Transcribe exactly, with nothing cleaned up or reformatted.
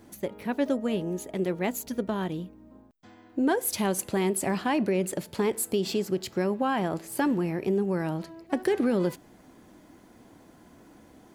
that cover the wings and the rest of the body. Most houseplants are hybrids of plant species which grow wild somewhere in the world. A good rule of